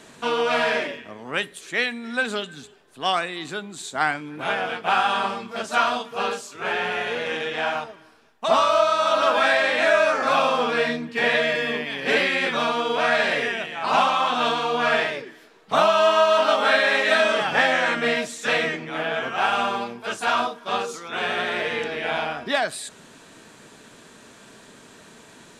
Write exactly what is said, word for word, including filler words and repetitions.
Away! Rich in lizards, flies and sand, we're bound for South Australia. All away, you rolling king, heave away, all away, all away, you hear me sing, we're bound for South Australia. Yes.